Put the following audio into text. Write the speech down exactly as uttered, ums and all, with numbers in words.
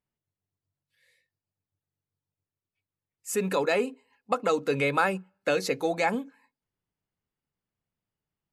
Xin cậu đấy, bắt đầu từ ngày mai, tớ sẽ cố gắng.